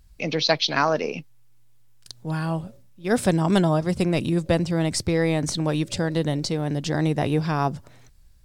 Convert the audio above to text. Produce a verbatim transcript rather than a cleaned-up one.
intersectionality. Wow. You're phenomenal. Everything that you've been through and experienced and what you've turned it into and the journey that you have.